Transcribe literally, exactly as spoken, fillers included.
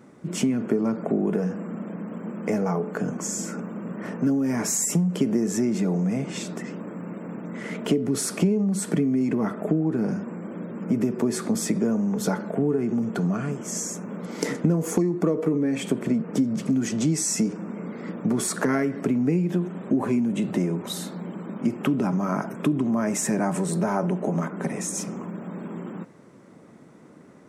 tinha pela cura, ela alcança. Não é assim que deseja o Mestre? Que busquemos primeiro a cura e depois consigamos a cura e muito mais? Não foi o próprio Mestre que nos disse: buscai primeiro o reino de Deus e tudo, amar, tudo mais será vos dado como acréscimo?